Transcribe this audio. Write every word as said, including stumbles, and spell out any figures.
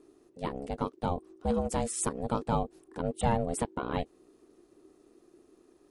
人嘅角度去控制神嘅角度，咁將會失敗。